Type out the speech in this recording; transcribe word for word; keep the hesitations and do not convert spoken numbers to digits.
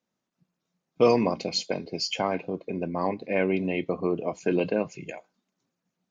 Perlmutter spent his childhood in the Mount Airy neighborhood of Philadelphia.